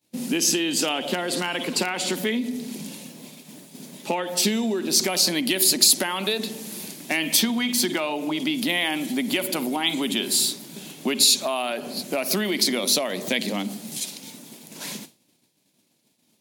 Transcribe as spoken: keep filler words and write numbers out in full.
This is uh, Charismatic Catastrophe. Part two, we're discussing the gifts expounded. And two weeks ago, we began the gift of languages, which, uh, uh, three weeks ago, sorry. Thank you, hon.